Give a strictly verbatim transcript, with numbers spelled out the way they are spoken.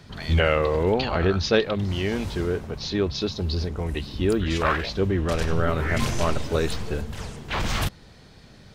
No, Killer. I didn't say immune to it, but sealed systems isn't going to heal you. I would still be running around and have to find a place to